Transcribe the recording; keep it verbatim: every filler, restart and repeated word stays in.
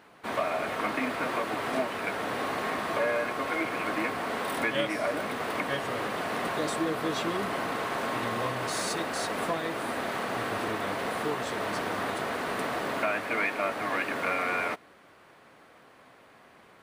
Uh, contains several water. Uh, the confirmation with you? With yes. the island? Visual. Yes, we are visual. one six five. four seven seven. Uh, it's alright, that's already. Uh,